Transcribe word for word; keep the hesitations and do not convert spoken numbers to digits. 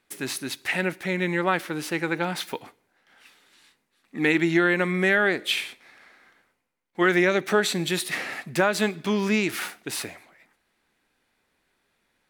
this, this pen of pain in your life for the sake of the gospel. Maybe you're in a marriage where the other person just doesn't believe the same way.